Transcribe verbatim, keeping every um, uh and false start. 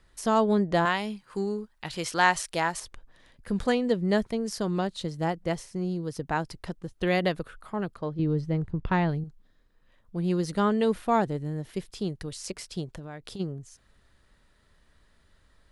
saw one die who, at his last gasp, complained of nothing so much as that destiny was about to cut the thread of a chronicle he was then compiling, when he was gone no farther than the fifteenth or sixteenth of our kings.